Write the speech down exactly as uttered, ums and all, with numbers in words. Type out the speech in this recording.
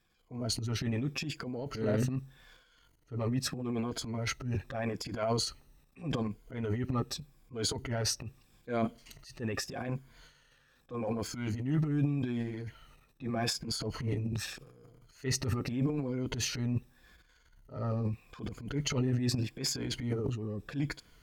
Und meistens so eine schöne Nuttschicht kann man abschleifen. Mhm. Wenn man Mietswohnungen hat zum Beispiel, der eine zieht aus und dann renoviert man neue Sockelleisten. Ja. Zieht der nächste ein. Dann machen wir viel Vinylböden, die, die meisten Sachen in fester Verklebung, weil das schön äh, oder vom Trittschale wesentlich besser ist, wie so klickt.